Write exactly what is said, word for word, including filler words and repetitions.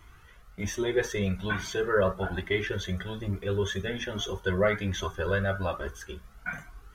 His legacy includes several publications including elucidations of the writings of Helena Blavatsky.